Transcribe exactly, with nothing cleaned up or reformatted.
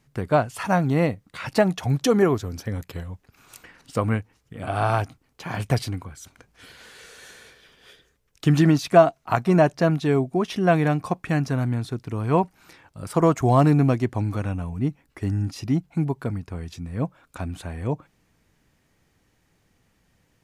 때가 사랑의 가장 정점이라고 저는 생각해요. 썸을 야, 잘 타시는 것 같습니다. 김지민 씨가 아기 낮잠 재우고 신랑이랑 커피 한잔하면서 들어요. 어, 서로 좋아하는 음악이 번갈아 나오니 괜시리 행복감이 더해지네요. 감사해요.